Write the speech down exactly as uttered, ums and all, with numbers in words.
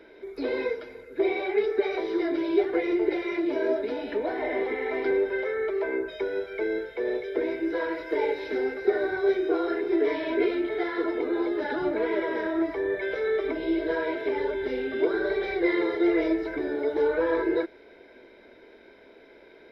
It's very special to be a friend and you'll be glad. Friends are special, so important, they make the world go round. We like helping one another in school or on the